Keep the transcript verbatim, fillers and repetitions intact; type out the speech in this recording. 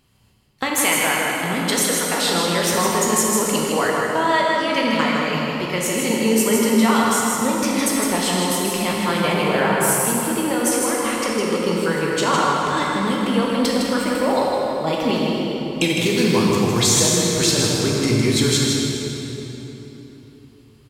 I'm Sandra, and I'm just a professional your small business was looking for, but you didn't hire me because you didn't use LinkedIn Jobs. LinkedIn has professionals you can't find anywhere else, including those who aren't actively looking for a new job, but might be open to the perfect role, like me. In a given month, over seventy percent of LinkedIn users